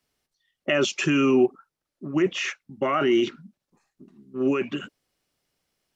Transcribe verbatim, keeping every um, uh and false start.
as to which body would